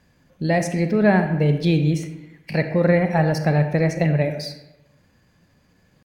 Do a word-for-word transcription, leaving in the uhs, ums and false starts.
La escritura del yidis recurre a los caracteres hebreos.